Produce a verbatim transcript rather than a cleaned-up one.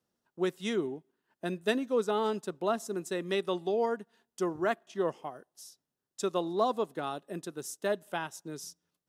with you. And then he goes on to bless them and say, may the Lord direct your hearts to the love of God and to the steadfastness